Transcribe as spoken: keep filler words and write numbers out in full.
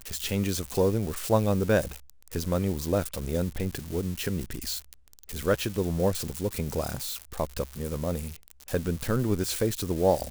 His changes of clothing were flung on the bed. His money was left on the unpainted wooden chimney-piece. His wretched little morsel of looking-glass, propped up near the money, had been turned with his face to the wall,